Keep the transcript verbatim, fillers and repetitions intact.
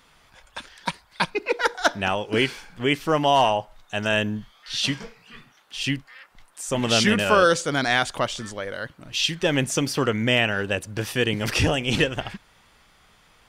Now wait, wait for them all, and then shoot, shoot some of them. Shoot in first, a, and then ask questions later. Shoot them in some sort of manner that's befitting of killing eight of them.